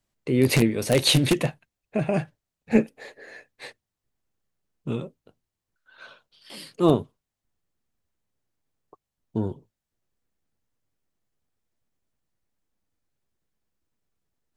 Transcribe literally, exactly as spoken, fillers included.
ていうテレビを最近見た。うん。うん。うん。